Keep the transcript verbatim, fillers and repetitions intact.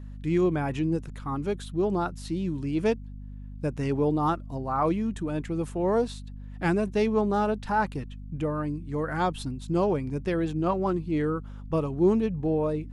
Do you imagine that the convicts will not see you leave it, that they will not allow you to enter the forest, and that they will not attack it during your absence, knowing that there is no one here but a wounded boy